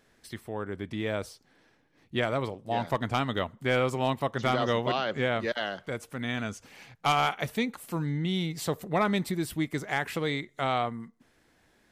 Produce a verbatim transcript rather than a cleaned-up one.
sixty-four to the D S. Yeah, that was a long yeah. fucking time ago. Yeah, that was a long fucking time ago. But yeah, yeah, that's bananas. Uh, I think for me, so for what I'm into this week is actually um,